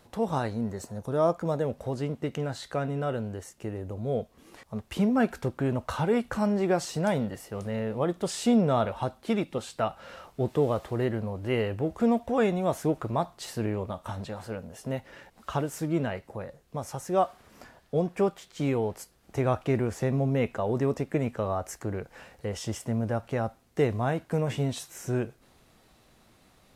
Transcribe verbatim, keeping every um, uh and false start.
とはいいんですね。これはあくまでも個人的な主観になるんですけれども、あのピンマイク特有の軽い感じがしないんですよね。割と芯のあるはっきりとした音が取れるので、僕の声にはすごくマッチするような感じがするんですね。軽すぎない声、まあさすが音響機器を手掛ける専門メーカーオーディオテクニカが作るシステムだけあって、マイクの品質